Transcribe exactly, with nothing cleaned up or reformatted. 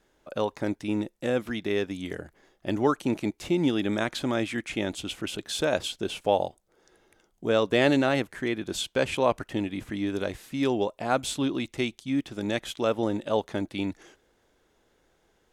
elk hunting every day of the year and working continually to maximize your chances for success this fall. Well, Dan and I have created a special opportunity for you that I feel will absolutely take you to the next level in elk hunting.